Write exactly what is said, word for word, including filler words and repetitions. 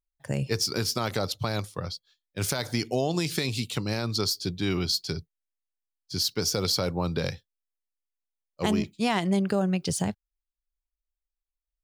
It's it's not God's plan for us. In fact, the only thing he commands us to do is to to set aside one day a and, week. Yeah, and then go and make disciples.